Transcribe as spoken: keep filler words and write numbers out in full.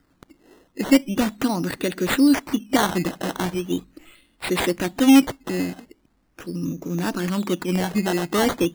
Le fait d'attendre quelque chose qui tarde à arriver. C'est cette attente euh, qu'on a, par exemple, quand on arrive à la poste et